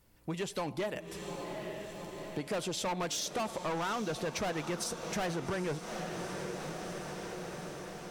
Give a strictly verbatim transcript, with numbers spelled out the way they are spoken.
We just don't get it. Because there's so much stuff around us that try to get, tries to bring us,